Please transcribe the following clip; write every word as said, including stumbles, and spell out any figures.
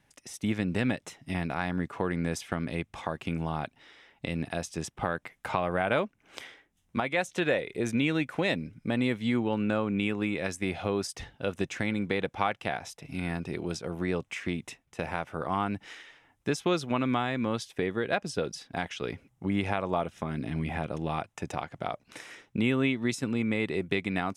Stephen Dimmitt, and I am recording this from a parking lot in Estes Park, Colorado. My guest today is Neely Quinn. Many of you will know Neely as the host of the Training Beta podcast, and it was a real treat to have her on. This was one of my most favorite episodes, actually. We had a lot of fun, and we had a lot to talk about. Neely recently made a big announcement